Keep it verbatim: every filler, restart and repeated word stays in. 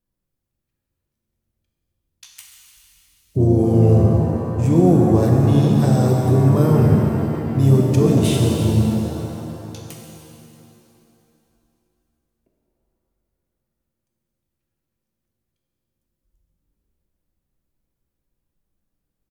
Oòrùn yóò wà ní aago márùn-ún ní ọjọ́ Ìṣẹ́gun.